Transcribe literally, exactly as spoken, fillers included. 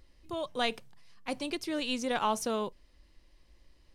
People, like, I think it's really easy to also